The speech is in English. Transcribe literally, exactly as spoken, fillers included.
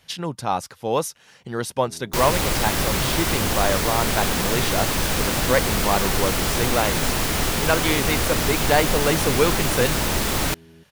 National Task Force in response to growing attacks on shipping by Iran-backed militia that are threatening vital global sea lanes. In other news, it's a big day for Lisa Wilkinson.